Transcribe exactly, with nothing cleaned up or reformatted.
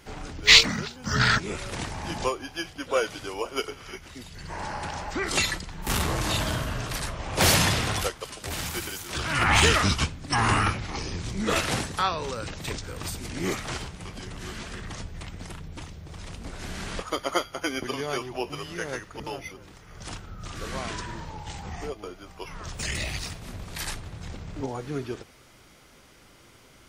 Иди снимай меня, Валя. Так, там, по-моему, выстрелить. I'll uh, take those. Они там все смотрят, как их подолжат. Давай, один пошел. Ну, один идет.